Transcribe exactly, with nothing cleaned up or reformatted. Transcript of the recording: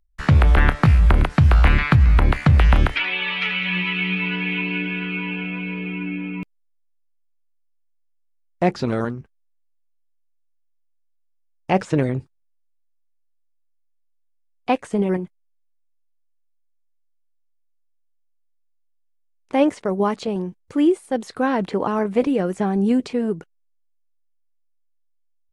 Exonern. Exonern. Exonern. Thanks for watching. Please subscribe to our videos on YouTube.